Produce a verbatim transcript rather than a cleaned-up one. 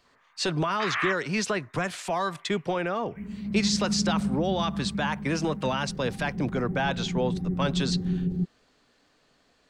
Said Myles Garrett, he's like Brett Favre two point oh. He just lets stuff roll off his back. He doesn't let the last play affect him, good or bad, just rolls with the punches.